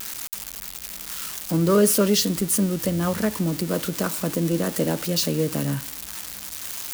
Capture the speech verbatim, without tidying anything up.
Ondo ez hori sentitzen duten haurrak motibatuta joaten dira terapia saioetara.